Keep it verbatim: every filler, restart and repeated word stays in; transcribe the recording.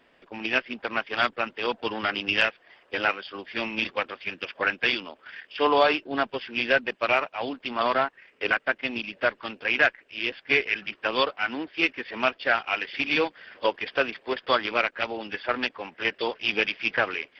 La comunidad internacional planteó por unanimidad en la resolución mil cuatrocientos cuarenta y uno. Solo hay una posibilidad de parar a última hora el ataque militar contra Irak, y es que el dictador anuncie que se marcha al exilio o que está dispuesto a llevar a cabo un desarme completo y verificable.